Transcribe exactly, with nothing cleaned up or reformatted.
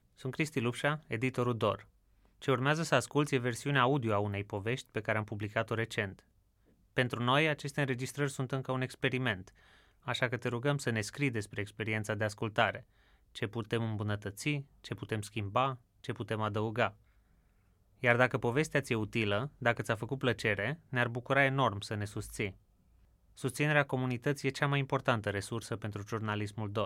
Sunt Cristi Lupșa, editorul D O R. Ce urmează să asculți e versiunea audio a unei povești pe care am publicat-o recent. Pentru noi, aceste înregistrări sunt încă un experiment, așa că te rugăm să ne scrii despre experiența de ascultare. Ce putem îmbunătăți, ce putem schimba, ce putem adăuga. Iar dacă povestea ți-e utilă, dacă ți-a făcut plăcere, ne-ar bucura enorm să ne susții. Susținerea comunității e cea mai importantă resursă pentru jurnalismul D O